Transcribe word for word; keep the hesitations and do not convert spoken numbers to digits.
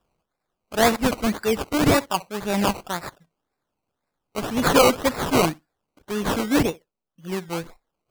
Рождественская история, похожая на сказку, посвящается всем, кто еще верит в любовь.